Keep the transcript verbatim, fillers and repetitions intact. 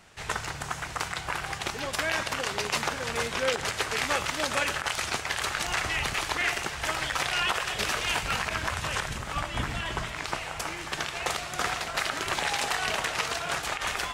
Come on, grab. Come on, Andrew. Come on, Andrew. Pick him up. Come on, buddy.